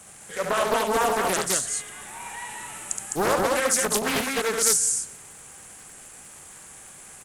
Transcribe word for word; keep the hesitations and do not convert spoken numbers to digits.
about what we're up against. We're up against the belief that it's